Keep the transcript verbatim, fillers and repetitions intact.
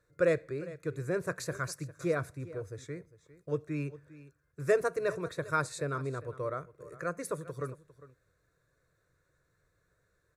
πρέπει και ότι δεν θα ξεχαστεί και αυτή η υπόθεση, ότι δεν θα την έχουμε ξεχάσει σε ένα μήνα από τώρα. Κρατήστε αυτό το χρόνο.